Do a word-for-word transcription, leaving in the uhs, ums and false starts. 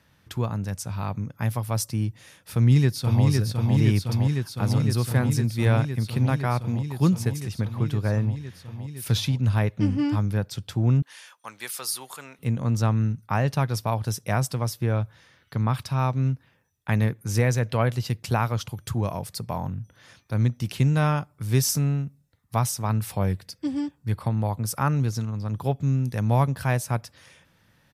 Touransätze haben, einfach was die Familie zu Hause zu lebt. Familie zu also insofern Familie sind wir Familie im Kindergarten Familie grundsätzlich mit kulturellen Verschiedenheiten mhm. haben wir zu tun. Und wir versuchen in unserem Alltag, das war auch das Erste, was wir gemacht haben, eine sehr, sehr deutliche, klare Struktur aufzubauen, damit die Kinder wissen, was wann folgt. Mhm. Wir kommen morgens an, wir sind in unseren Gruppen, der Morgenkreis hat